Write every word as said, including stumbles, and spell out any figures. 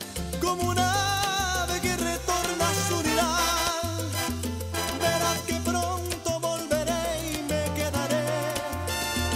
como un ave que retorna a su nidal. Verás que pronto volveré y me quedaré